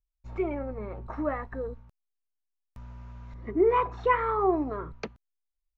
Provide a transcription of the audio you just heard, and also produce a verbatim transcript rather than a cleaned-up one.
Damn it, cracker. Let's go!